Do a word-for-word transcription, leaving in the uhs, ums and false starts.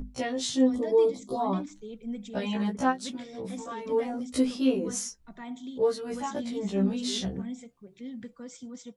tension towards God by an attachment of my will to His was without intermission.